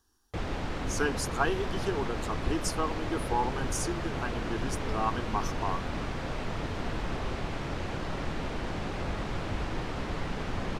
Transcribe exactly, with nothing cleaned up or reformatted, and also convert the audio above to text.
Selbst dreieckige oder trapezförmige Formen sind in einem gewissen Rahmen machbar.